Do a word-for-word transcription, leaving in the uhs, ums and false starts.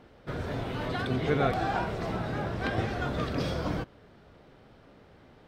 どれだけ